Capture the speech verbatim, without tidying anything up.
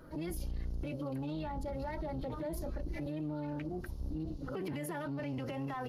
Yes, pribumi yang ceria dan cerdas seperti ini. Aku juga sangat merindukan kalian.